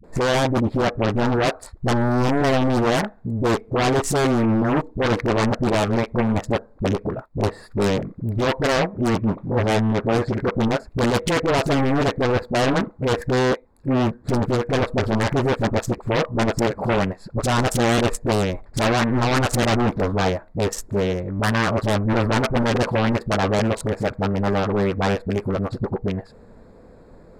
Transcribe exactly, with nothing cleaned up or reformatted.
sea dirigida por John Watts, también me da una idea de cuál es el mood por el que van a tirarle con esta película. Este, yo creo, y o sea, me puedes decir qué opinas, que el hecho de que va a ser un director de Spider-Man es que significa que los personajes de Fantastic Four van a ser jóvenes, o sea, van a ser, este, o sea, van, no van a ser adultos, vaya, este, van a, o sea, los van a poner de jóvenes para verlos crecer también a lo largo de varias películas, no sé qué opinas.